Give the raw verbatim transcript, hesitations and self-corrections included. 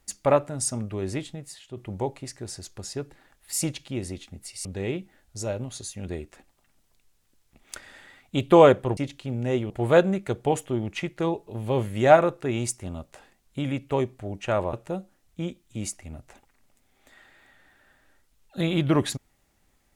Изпратен съм до езичници, защото Бог иска да се спасят всички езичници, юдеи, заедно с юдеите. И той е про всички неюповедник, апостол и учител във вярата и истината. Или той получавата и истината. И друг